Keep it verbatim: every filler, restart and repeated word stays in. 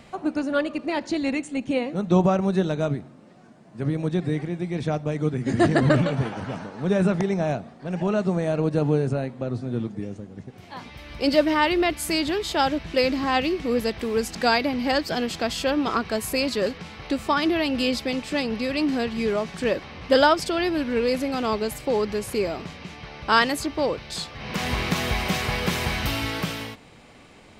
Because उन्होंने कितने अच्छे लिरिक्स लिखे हैं। दो बार मुझे लगा भी, जब ये मुझे देख रही थी कि इरशाद भाई को देख रही थी मुझे ऐसा फीलिंग आया, मैंने बोला तुम्हें यार वो जब वो ऐसा एक बार उसने जो लुक दिया ऐसा करके। In Jab Harry Met Sejal, Shah Rukh played Harry, who is a tourist guide and helps Anushka Sharma aka Sejal to find her engagement ring during her Europe trip. The love story will be releasing on August fourth this year. I N S report.